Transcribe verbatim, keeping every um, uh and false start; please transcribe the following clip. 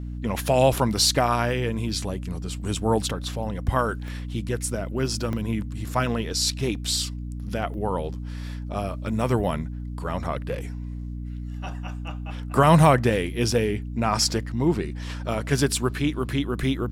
you know, fall from the sky, and he's like, you know, this his world starts falling apart. He gets that wisdom, and he he finally escapes that world. Uh, another one, Groundhog Day. Groundhog Day is a Gnostic movie because uh, it's repeat, repeat, repeat, repeat.